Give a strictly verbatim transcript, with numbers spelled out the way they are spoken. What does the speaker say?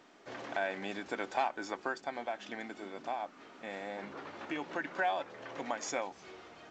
I made it to the top. This is the first time I've actually made it to the top, and feel pretty proud of myself.